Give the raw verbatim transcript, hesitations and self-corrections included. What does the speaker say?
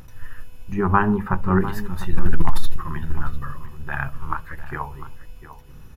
Giovanni Fattori is considered the most prominent member of the Macachioli.